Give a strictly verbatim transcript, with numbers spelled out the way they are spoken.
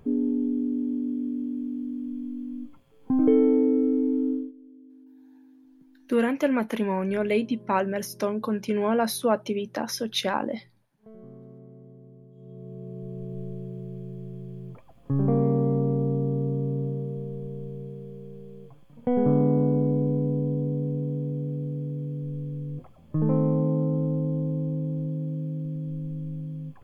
Durante il matrimonio, Lady Palmerston continuò la sua attività sociale.